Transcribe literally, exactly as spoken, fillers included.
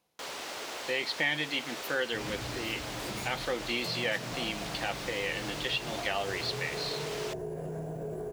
They expanded even further with the aphrodisiac-themed cafe and additional gallery space.